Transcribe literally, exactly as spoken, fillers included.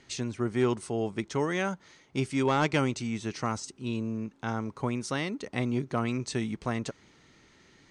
revealed for Victoria. If you are going to use a trust in um, Queensland and you're going to, you plan to